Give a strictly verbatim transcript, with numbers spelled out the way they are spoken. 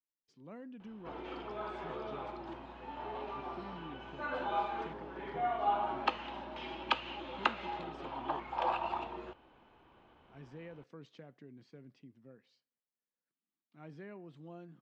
Learn to do right. Seek justice. Defend your faith. Take up the cause of the case of the wicked. Isaiah, the first chapter and the seventeenth verse. Isaiah was one